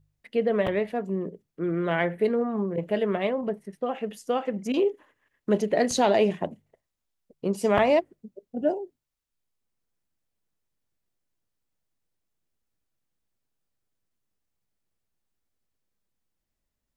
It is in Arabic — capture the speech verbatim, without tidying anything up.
كده معرفة بن... م- عارفينهم بنتكلم معاهم، بس صاحب الصاحب دي ما تتقالش على اي حد. انت معايا كده؟